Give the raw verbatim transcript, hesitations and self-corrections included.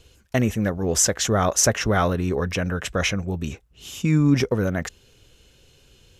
anything that rules sexual, sexuality or gender expression will be huge over the next